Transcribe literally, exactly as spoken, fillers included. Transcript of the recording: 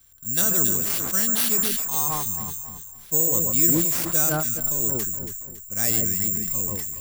Another was Friendship Offering, full of beautiful stuff and poetry, but I didn't read the poetry.